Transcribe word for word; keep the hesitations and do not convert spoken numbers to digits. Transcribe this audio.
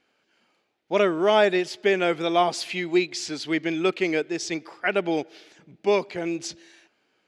What a ride it's been over the last few weeks as we've been looking at this incredible book. And